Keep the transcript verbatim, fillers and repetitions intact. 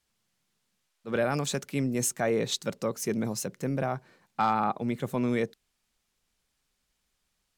Dobré ráno všetkým, dneska je štvrtok siedmeho septembra a u mikrofónu je